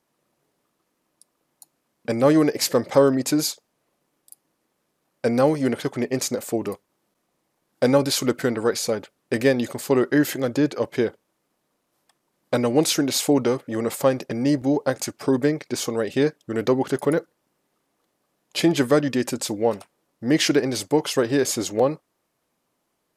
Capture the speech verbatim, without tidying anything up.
And now you want to expand parameters. And now you want to click on the internet folder. And now this will appear on the right side. Again, you can follow everything I did up here. And now once you're in this folder, you want to find Enable Active Probing, this one right here. You want to double click on it. Change the value data to one. Make sure that in this box right here it says one.